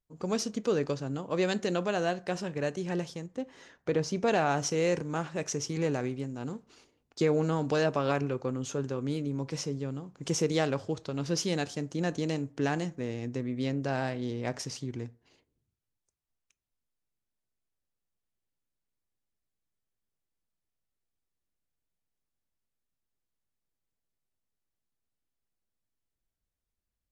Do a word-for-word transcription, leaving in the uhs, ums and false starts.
Como ese tipo de cosas, ¿no? Obviamente no para dar casas gratis a la gente, pero sí para hacer más accesible la vivienda, ¿no? Que uno pueda pagarlo con un sueldo mínimo, qué sé yo, ¿no? Que sería lo justo. No sé si en Argentina tienen planes de, de vivienda eh, accesible.